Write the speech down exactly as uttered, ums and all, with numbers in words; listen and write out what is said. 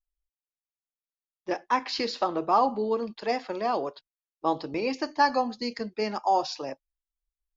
De aksjes fan de bouboeren treffe Ljouwert, want de measte tagongsdiken binne ôfslept.